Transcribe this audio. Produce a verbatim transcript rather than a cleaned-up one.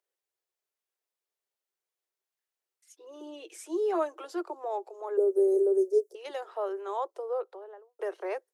Sí, sí, o incluso como como lo de lo de Jake Gyllenhaal, ¿no? Todo todo el álbum de Red.